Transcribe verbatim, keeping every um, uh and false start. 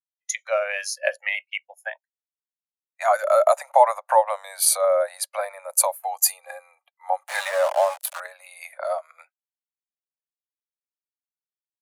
to go as, as many people think. Yeah, I, I think part of the problem is uh, he's playing in the top fourteen, and Montpellier aren't really um,